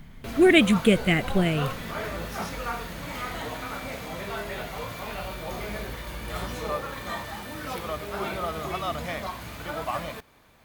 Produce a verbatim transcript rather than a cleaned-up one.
Where did you get that play?